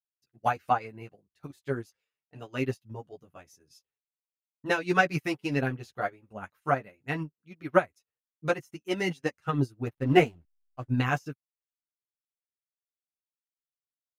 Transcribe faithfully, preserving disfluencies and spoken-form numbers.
Wi-Fi enabled toasters, and the latest mobile devices. Now, you might be thinking that I'm describing Black Friday, and you'd be right, but it's the image that comes with the name of massive